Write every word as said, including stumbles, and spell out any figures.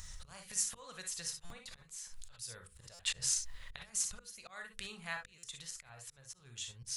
Life is full of its disappointments, observed the Duchess, and I suppose the art of being happy is to disguise them as illusions.